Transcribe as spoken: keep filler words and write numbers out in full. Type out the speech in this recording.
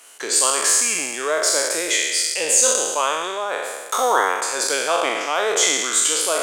Focus on exceeding your expectations and simplifying your life. Courant has been helping high achievers just like